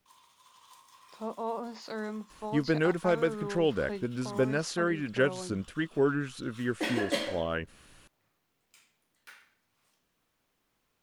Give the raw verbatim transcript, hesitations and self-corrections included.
You've been notified by the control deck that it has been necessary to jettison three quarters of your fuel supply.